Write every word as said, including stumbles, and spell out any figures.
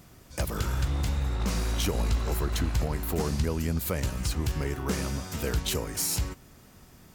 ever. Join over two point four million fans who've made Ram their choice.